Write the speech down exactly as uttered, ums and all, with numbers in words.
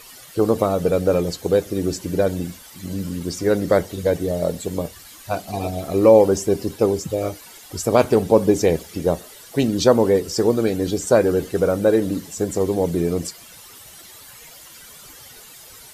che uno fa per andare alla scoperta di questi grandi, di questi grandi parchi legati a, insomma, a- a- all'ovest e tutta questa, questa parte un po' desertica. Quindi diciamo che secondo me è necessario perché per andare lì senza automobile non si